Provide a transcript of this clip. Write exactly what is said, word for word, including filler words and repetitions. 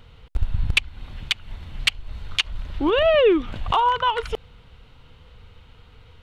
Woo! Oh, that was